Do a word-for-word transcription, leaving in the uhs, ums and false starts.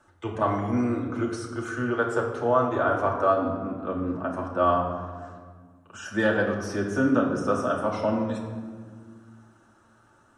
Dopamin-Glücksgefühlrezeptoren, die einfach da, ähm, einfach da schwer reduziert sind, dann ist das einfach schon nicht